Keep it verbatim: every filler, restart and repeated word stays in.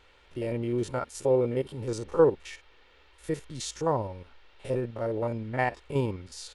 The enemy was not slow in making his approach. Fifty strong, headed by one Matt Ames.